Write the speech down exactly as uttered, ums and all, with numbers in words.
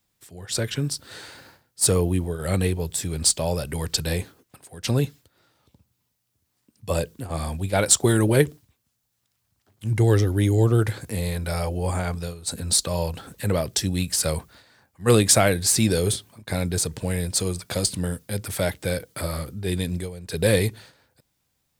four sections. So we were unable to install that door today, unfortunately. But uh, we got it squared away. Doors are reordered, and uh, we'll have those installed in about two weeks. So I'm really excited to see those. I'm kind of disappointed, and so is the customer, at the fact that uh, they didn't go in today.